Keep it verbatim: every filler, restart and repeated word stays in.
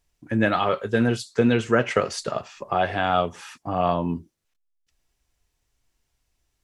and then I, then there's then there's retro stuff. I have um,